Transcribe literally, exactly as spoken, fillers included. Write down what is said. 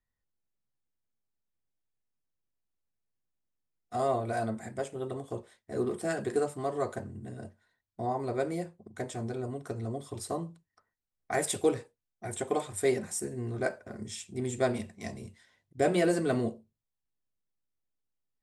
اه لا انا ما بحبهاش من غير ليمون خالص يعني. دقتها قبل كده في مره، كان آه، ماما عامله باميه وما كانش عندنا ليمون، كان الليمون خلصان. عرفتش اكلها، عرفتش اكلها حرفيا، حسيت انه لا، مش دي مش باميه يعني. باميه لازم ليمون.